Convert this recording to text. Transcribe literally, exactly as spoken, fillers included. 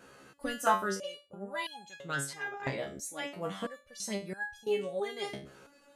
Quince offers a range of must-have items like one hundred percent European linen,